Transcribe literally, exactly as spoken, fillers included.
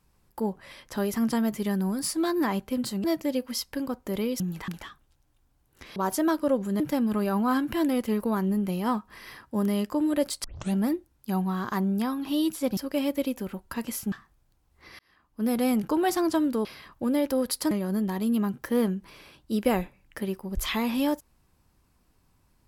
저희 상점에 들여놓은 수많은 아이템 중에 해드리고 싶은 것들을 있습니다. 마지막으로 문화템으로 영화 한 편을 들고 왔는데요. 오늘 꾸물의 추천은 영화 안녕 헤이즐을 소개해드리도록 하겠습니다. 오늘은 꾸물 상점도 오늘도 추천을 여는 날이니만큼 이별 그리고 잘 헤어진